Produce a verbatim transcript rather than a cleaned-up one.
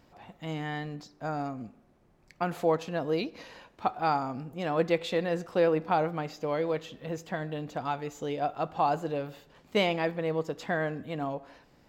And um, unfortunately, um, you know, addiction is clearly part of my story, which has turned into obviously a, a positive thing. I've been able to turn, you know,